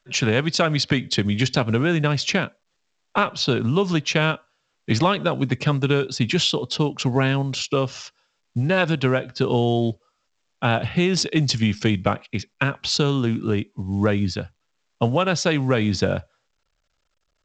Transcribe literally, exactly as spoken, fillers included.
literally, every time you speak to him, you're just having a really nice chat. Absolutely lovely chat. He's like that with the candidates. He just sort of talks around stuff, never direct at all. Uh, his interview feedback is absolutely razor. And when I say razor,